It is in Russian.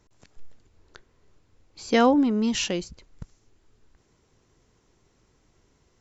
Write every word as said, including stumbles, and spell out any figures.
сяоми ми шесть